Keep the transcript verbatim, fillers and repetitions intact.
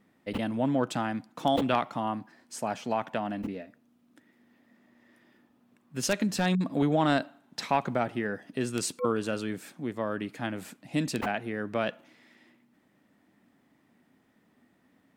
Again, one more time, calm.com slash LockedOnNBA. The second team we want to talk about here is the Spurs, as we've we've already kind of hinted at here, but